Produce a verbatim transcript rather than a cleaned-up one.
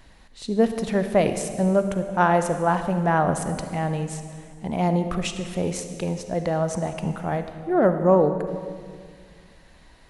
She lifted her face and looked with eyes of laughing malice into Annie's, and Annie pushed her face against Idela's neck and cried, "You're a rogue!"